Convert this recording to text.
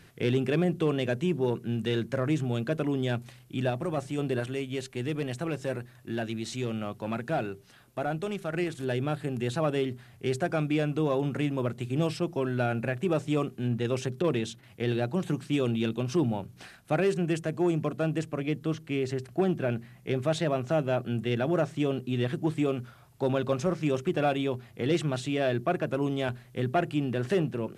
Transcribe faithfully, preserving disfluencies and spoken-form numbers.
el incremento negativo del terrorismo en Cataluña y la aprobación de las leyes que deben establecer la división comarcal. Para Antoni Farrés, la imagen de Sabadell está cambiando a un ritmo vertiginoso con la reactivación de dos sectores, el de la construcción y el consumo. Farrés destacó importantes proyectos que se encuentran en fase avanzada de elaboración y de ejecución, como el consorcio hospitalario, el Eix Macià, el Parc Catalunya, el Parking del Centro,